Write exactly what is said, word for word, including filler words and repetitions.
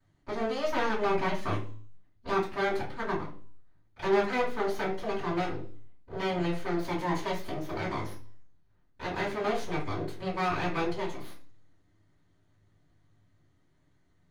Release av Garfan lät project probable, and I've heard from some clinical men, namely from Sir George Hastings and others, and affirmation of them to be more advantageous.